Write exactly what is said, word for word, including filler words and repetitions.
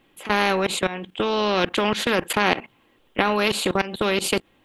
菜我喜欢做中式的菜，然后我也喜欢做一些